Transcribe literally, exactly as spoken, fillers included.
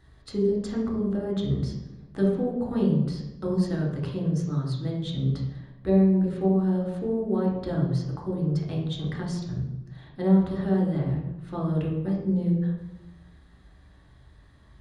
To the temple virgins, the four queens, also of the kings last mentioned, bearing before her four white doves according to ancient custom, and after her there followed a retinue